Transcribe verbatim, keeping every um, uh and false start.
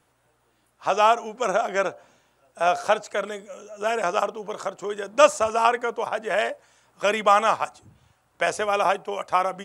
हज़ार ऊपर अगर ख़र्च करने, ज़ाहिर हज़ार तो ऊपर ख़र्च हो जाए। दस हज़ार का तो हज है गरीबाना हज, पैसे वाला हज तो अठारह बीस